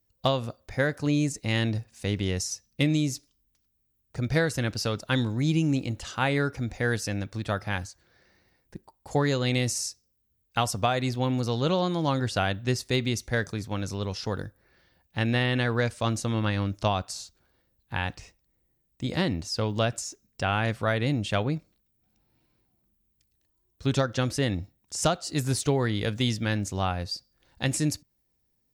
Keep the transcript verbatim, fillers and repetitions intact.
of Pericles and Fabius. In these comparison episodes, I'm reading the entire comparison that Plutarch has. The Coriolanus Alcibiades one was a little on the longer side. This Fabius Pericles one is a little shorter. And then I riff on some of my own thoughts at the end. So let's dive right in, shall we? Plutarch jumps in. Such is the story of these men's lives. And since